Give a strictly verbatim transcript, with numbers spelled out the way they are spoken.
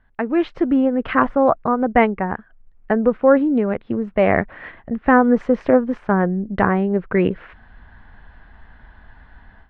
I wished to be in the castle on the Benca, and before he knew it he was there, and found the sister of the sun dying of grief.